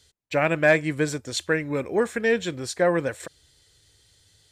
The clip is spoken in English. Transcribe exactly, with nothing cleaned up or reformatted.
John and Maggie visit the Springwood orphanage and discover that